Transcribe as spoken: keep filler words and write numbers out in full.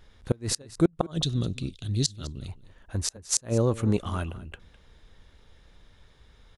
So they said goodbye to the monkey and his family and set sail from the island.